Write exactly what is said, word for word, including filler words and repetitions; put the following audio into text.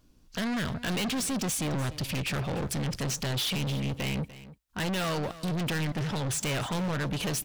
I don't know. I'm interested to see what the future holds and if this does change anything. I know even during the whole stay-at-home order, because